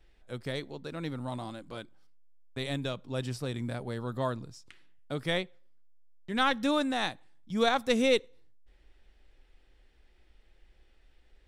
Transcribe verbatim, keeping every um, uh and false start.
Okay, well, they don't even run on it, but they end up legislating that way regardless. Okay, you're not doing that. You have to hit